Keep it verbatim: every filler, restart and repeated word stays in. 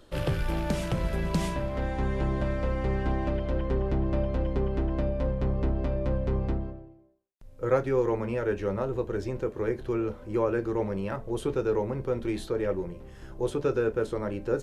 Radio România Regional vă prezintă proiectul Eu aleg România, o sută de români pentru istoria lumii. o sută de personalități